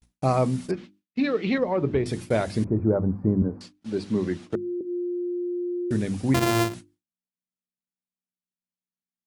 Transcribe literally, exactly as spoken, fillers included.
Um, here, here are the basic facts in case you haven't seen this this movie. Named Guido.